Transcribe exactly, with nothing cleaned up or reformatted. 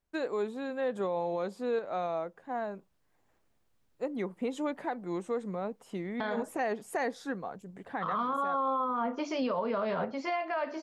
是我是那种我是呃看，哎，你平时会看，比如说什么体育运动嗯，赛赛事嘛，就比看人家比赛。哦，就是有有有，就是那个就是